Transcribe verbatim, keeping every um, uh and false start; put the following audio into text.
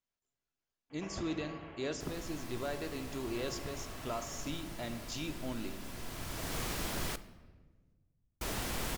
In Sweden, airspace is divided into airspace class C and G only.